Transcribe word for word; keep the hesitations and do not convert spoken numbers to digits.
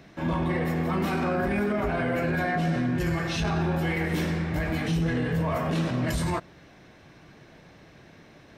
Okay, I'm not a real I relax in my shop over here and it's really hard.